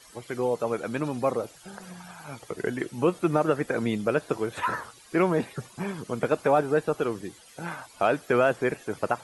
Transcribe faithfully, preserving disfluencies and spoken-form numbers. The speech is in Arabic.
خش جوه طب يأمنوا من بره. يقول لي بص النهارده في تأمين بلاش تخش. قلت له ماشي وانت خدت وعد ازاي شاطر ومشيت. عملت بقى سيرش فتحت